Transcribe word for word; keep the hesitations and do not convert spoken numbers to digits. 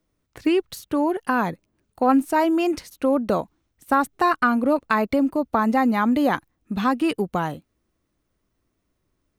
Thrift store ᱟᱨ consignment store ᱫᱚ ᱥᱟᱥᱛᱟ ᱟᱸᱜᱨᱚᱯ item ᱠᱚ ᱯᱟᱸᱡᱟ ᱧᱟᱢ ᱨᱮᱭᱟᱜ ᱵᱷᱟᱜᱮ ᱩᱯᱟᱹᱭ ᱾